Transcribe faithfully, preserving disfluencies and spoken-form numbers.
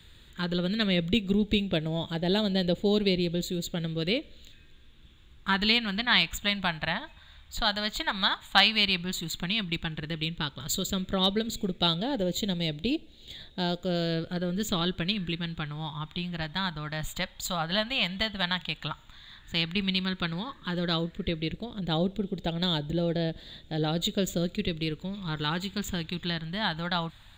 அதில் வந்து நம்ம எப்படி குரூப்பிங் பண்ணுவோம் அதெல்லாம் வந்து அந்த ஃபோர் வேரியபிள்ஸ் யூஸ் பண்ணும்போதே அதுலேயே வந்து நான் எக்ஸ்பிளைன் பண்ணுறேன். ஸோ அதை வச்சு நம்ம ஃபைவ் வேரியபிள்ஸ் யூஸ் பண்ணி எப்படி பண்ணுறது அப்படின்னு பார்க்கலாம். ஸோ சம் ப்ராப்ளம்ஸ் கொடுப்பாங்க, அதை வச்சு நம்ம எப்படி அதை வந்து சால்வ் பண்ணி இம்ப்ளிமெண்ட் பண்ணுவோம் அப்படிங்கிறது தான் அதோட ஸ்டெப். ஸோ அதுலேருந்து எந்த இது வேணால் கேட்கலாம். ஸோ எப்படி மினிமல் பண்ணுவோம், அதோட அவுட்புட் எப்படி இருக்கும், அந்த அவுட்புட் கொடுத்தாங்கன்னா அதோட லாஜிக்கல் சர்க்யூட் எப்படி இருக்கும், ஆர் லாஜிக்கல் சர்க்யூட்டில் இருந்து அதோட அவுட்